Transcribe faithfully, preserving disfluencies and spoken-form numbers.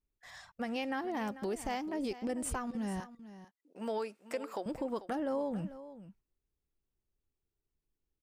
Mà nghe nói Mà nghe là nói buổi là sáng đó buổi duyệt sáng binh đó duyệt xong binh là xong là mùi kinh mùi khủng khu kinh vực đó khủng khu vực đó luôn. luôn.